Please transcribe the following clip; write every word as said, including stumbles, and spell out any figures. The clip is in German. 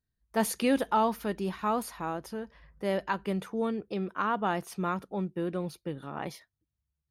Das gilt auch für die Haushalte der Agenturen im Arbeitsmarkt- und Bildungsbereich.